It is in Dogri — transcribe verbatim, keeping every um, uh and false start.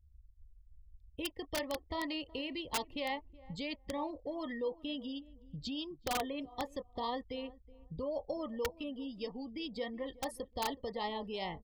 इक प्रवक्ता ने एह् बी आखेआ ऐ जे त्र'ऊं होर लोकें गी जीन टौलेन अस्पताल ते दो होर लोकें गी यहूदी जनरल अस्पताल पजाया गेआ ऐ।